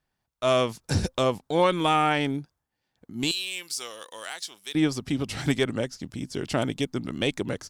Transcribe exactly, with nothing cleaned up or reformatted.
of of online memes or, or actual videos of people trying to get a Mexican pizza or trying to get them to make a Mexican